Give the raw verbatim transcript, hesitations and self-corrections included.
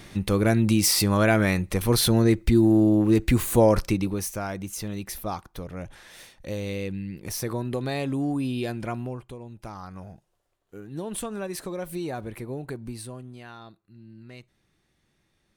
grandissimo, veramente, forse uno dei più, dei più forti di questa edizione di X Factor, e secondo me lui andrà molto lontano, non so nella discografia, perché comunque bisogna mettere